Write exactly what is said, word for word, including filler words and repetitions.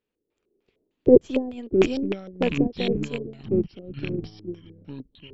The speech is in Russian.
Татьянин день, двадцатая серия.